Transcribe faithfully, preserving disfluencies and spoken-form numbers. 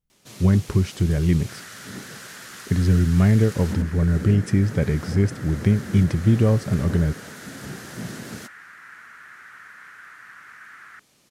when pushed to their limits. It is a reminder of the vulnerabilities that exist within individuals and organizations.